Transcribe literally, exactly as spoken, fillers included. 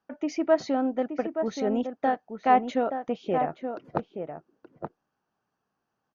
participación del percusionista Cacho Tejera.